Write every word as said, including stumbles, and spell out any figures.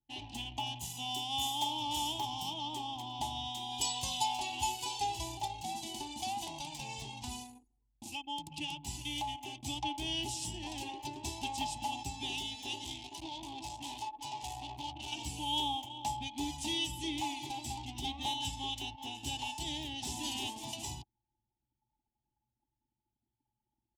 غمام کمترین مکان بشته به چشمات بیولی کاشته بکن رحمام بگو چیزی که دی دل ما نتظر نشته